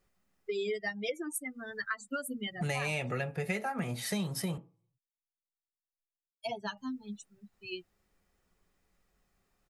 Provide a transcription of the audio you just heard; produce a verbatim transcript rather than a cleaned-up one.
da mesma semana, às duas e meia da tarde? Lembro, lembro perfeitamente. Sim, sim. Exatamente, meu filho.